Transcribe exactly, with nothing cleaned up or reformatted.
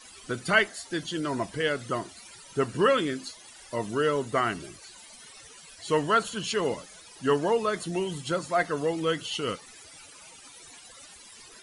the tight stitching on a pair of dunks, the brilliance of real diamonds. So rest assured, your Rolex moves just like a Rolex should.